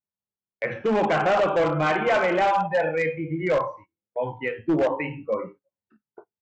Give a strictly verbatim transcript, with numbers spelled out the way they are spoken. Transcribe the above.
Estuvo casado con María Belaunde Repigliosi, con quien tuvo cinco hijos.